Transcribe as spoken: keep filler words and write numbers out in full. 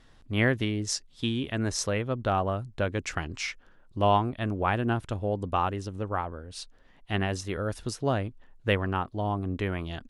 Near these, he and the slave Abdallah dug a trench, long and wide enough to hold the bodies of the robbers, and as the earth was light, they were not long in doing it.